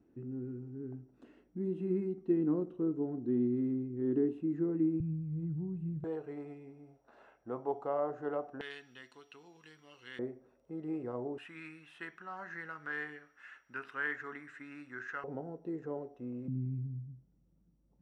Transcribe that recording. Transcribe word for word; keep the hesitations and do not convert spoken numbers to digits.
Visitez notre Vendée, elle est si jolie, et vous y verrez le bocage, la plaine, les coteaux, les marais. Il y a aussi ces plages et la mer, de très jolies filles charmantes et gentilles.